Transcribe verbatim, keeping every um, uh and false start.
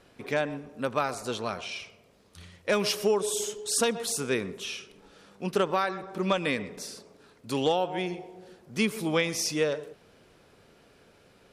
na base das lajes. É um esforço sem precedentes, um trabalho permanente de lobby, de influência